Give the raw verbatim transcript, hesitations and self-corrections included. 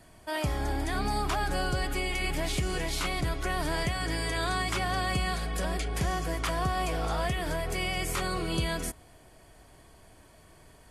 नमो भगवते शूरसेन प्रहरणाय तथागताय अर्हते सम्यक्।